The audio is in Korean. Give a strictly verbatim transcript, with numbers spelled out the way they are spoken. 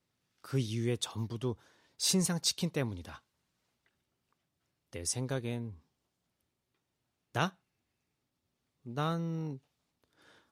그 이후에 전부도 신상치킨 때문이다. 내 생각엔 나? 난